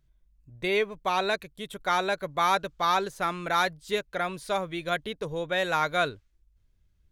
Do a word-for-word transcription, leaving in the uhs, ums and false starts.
देवपालक किछु कालक बाद पाल साम्राज्य क्रमशः विघटित होबय लागल।